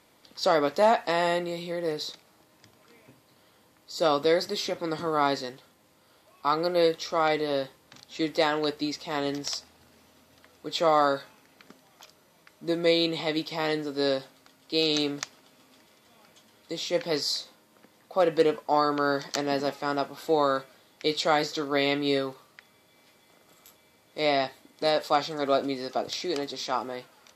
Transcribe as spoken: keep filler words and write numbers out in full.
Sorry about that, and yeah, here it is. So, there's the ship on the horizon. I'm gonna try to shoot it down with these cannons, which are the main heavy cannons of the game. This ship has quite a bit of armor, and as I found out before, it tries to ram you. Yeah, that flashing red light means it's about to shoot, and it just shot me.